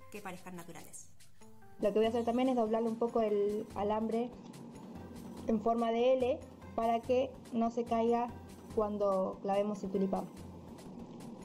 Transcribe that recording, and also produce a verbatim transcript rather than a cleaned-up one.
que parezcan naturales. Lo que voy a hacer también es doblarle un poco el alambre en forma de L para que no se caiga cuando clavemos el tulipán.